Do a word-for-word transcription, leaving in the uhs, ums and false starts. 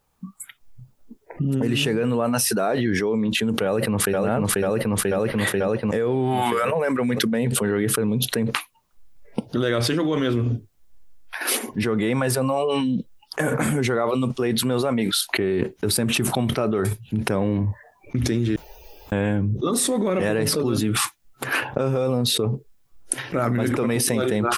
Hum. Ele chegando lá na cidade, o Joe mentindo pra ela que não fez ela, que não fez ela, que não fez ela, que não fez ela, que não fez ela. Eu, eu não lembro muito bem, foi, eu joguei faz muito tempo. Que legal, você jogou mesmo? Joguei, mas eu não... Eu jogava no Play dos meus amigos, porque eu sempre tive computador, então... Entendi. É, lançou agora. Era exclusivo. Aham, uhum, lançou. Pra mas também sem tempo.